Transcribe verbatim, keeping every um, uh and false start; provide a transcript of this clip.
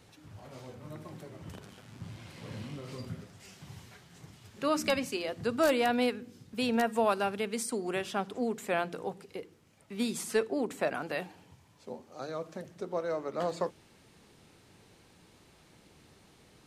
Då ska vi se. Då börjar vi med val av revisorer samt ordförande och vice ordförande. Så, jag tänkte bara över det här.